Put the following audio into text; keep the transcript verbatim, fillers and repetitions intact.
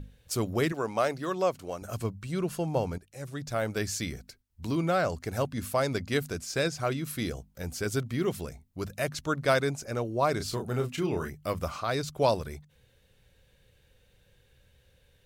It's a way to remind your loved one of a beautiful moment every time they see it. Blue Nile can help you find the gift that says how you feel and says it beautifully, with expert guidance and a wide assortment of jewelry of the highest quality.